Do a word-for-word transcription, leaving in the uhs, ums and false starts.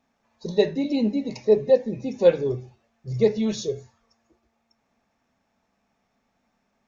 Tella-d ilindi deg taddart n Tiferdut deg At Yusef.